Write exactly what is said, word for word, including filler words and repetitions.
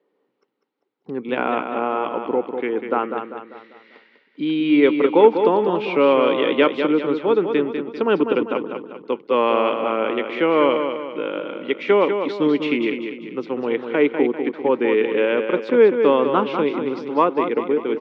для обробки даних. І прикол в тому, що я, я абсолютно згоден, тим, це має бути рентабельно. Тобто, якщо, якщо існуючі, назвемо їх, high-code підходи працюють, то нащо інвестувати і робити